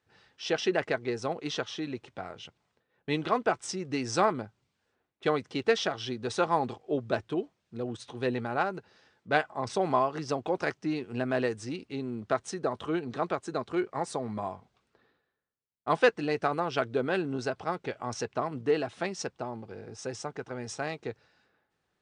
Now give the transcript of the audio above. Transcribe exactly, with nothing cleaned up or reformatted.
chercher la cargaison et chercher l'équipage. Mais une grande partie des hommes qui, ont, qui étaient chargés de se rendre au bateau, là où se trouvaient les malades, ben, en sont morts. Ils ont contracté la maladie et une partie d'entre eux, une grande partie d'entre eux en sont morts. En fait, l'intendant Jacques Demel nous apprend qu'en septembre, dès la fin septembre mille six cent quatre-vingt-cinq,